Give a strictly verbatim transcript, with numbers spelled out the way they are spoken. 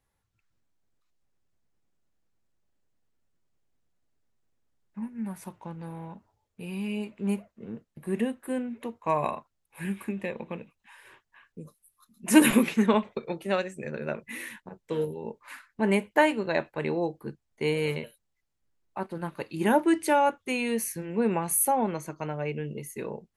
どんな魚？えー、ね、グルクンとか、グルクンってわかる？ちょっと沖縄っぽい、沖縄ですね、それ多分。あと、まあ、熱帯魚がやっぱり多くって、あとなんかイラブチャーっていうすんごい真っ青な魚がいるんですよ。